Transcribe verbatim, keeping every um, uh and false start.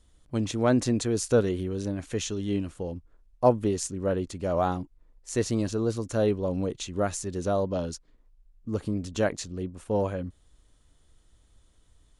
When she went into his study, he was in official uniform, obviously ready to go out, sitting at a little table on which he rested his elbows, looking dejectedly before him.